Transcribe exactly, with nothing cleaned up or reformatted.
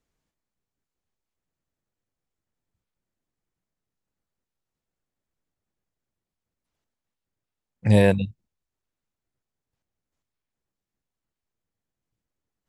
É, né?